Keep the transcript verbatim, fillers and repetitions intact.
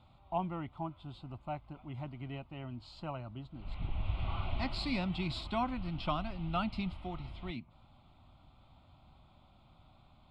I'm very conscious of the fact that we had to get out there and sell our business. X C M G started in China in nineteen forty-three.